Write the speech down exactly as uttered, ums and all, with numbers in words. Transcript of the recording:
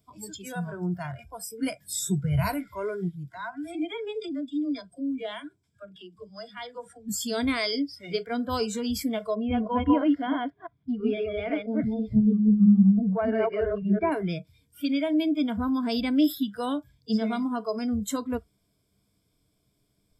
Muchísimo. Eso te iba a preguntar, ¿es posible superar el colon irritable? Generalmente no tiene una cura, porque como es algo funcional, sí. De pronto hoy yo hice una comida sí, con hijas y voy a tener un, un, un cuadro de colon irritable. Generalmente nos vamos a ir a México y sí. Nos vamos a comer un choclo